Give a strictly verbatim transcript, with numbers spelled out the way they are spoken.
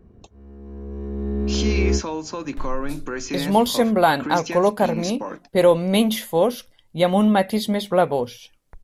He is also the current president és molt semblant al color carmí, però menys fosc i amb un matís més blavós.